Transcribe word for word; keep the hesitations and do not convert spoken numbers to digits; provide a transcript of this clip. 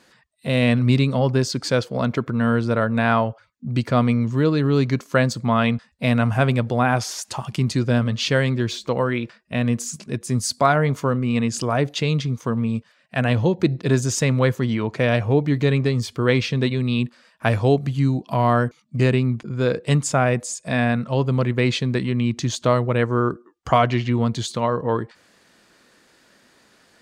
and meeting all these successful entrepreneurs that are now becoming really, really good friends of mine. And I'm having a blast talking to them and sharing their story. And it's it's inspiring for me and it's life-changing for me. And I hope it, it is the same way for you, okay? I hope you're getting the inspiration that you need. I hope you are getting the insights and all the motivation that you need to start whatever project you want to start, or